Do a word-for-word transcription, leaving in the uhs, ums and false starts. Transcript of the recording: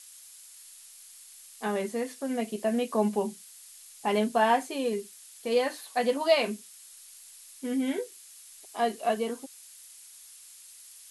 A veces, pues, me quitan mi compu. Salen fácil. Si ayer ayer jugué. Ujú. A ayer ju